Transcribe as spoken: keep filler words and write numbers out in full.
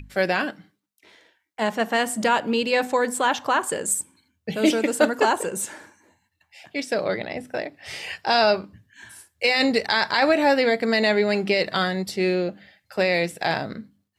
for that? ffs.media forward slash classes. Those are the summer classes. You're so organized, Claire. Um, and I, I would highly recommend everyone get onto Claire's um,